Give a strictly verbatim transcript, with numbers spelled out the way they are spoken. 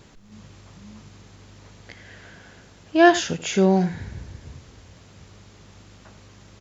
я шучу